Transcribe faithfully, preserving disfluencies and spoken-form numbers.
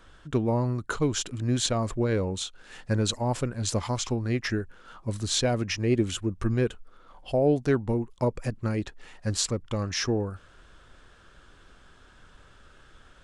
along the coast of New South Wales, and as often as the hostile nature of the savage natives would permit, hauled their boat up at night and slept on shore.